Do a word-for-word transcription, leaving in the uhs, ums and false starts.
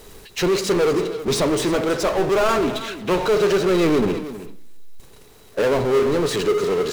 Čo my chceme robiť? My sa musíme predsa obrániť, dokázať, že sme nevinní. A ja vám hovorím, nemusíš dokazovať, že